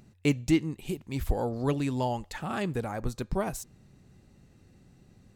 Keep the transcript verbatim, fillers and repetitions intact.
it didn't hit me for a really long time that I was depressed.